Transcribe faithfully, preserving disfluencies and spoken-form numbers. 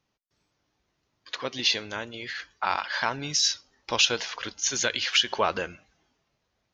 "Kładli się na nich, a Chamis poszedł wkrótce za ich przykładem."